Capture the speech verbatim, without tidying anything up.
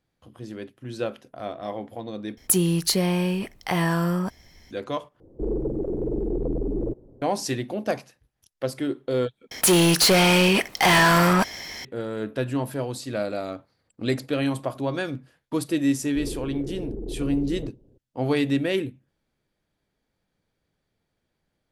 L'entreprise, il va être plus apte à à reprendre des D J L. d'accord? Non, c'est les contacts. Parce que, heu D J L. heu, tu as dû en faire aussi la la l'expérience par toi-même. Poster des C V sur LinkedIn, sur Indeed, envoyer des mails.